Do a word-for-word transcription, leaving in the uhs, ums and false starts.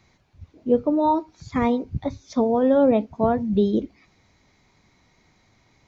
Yukimura signed a solo record deal.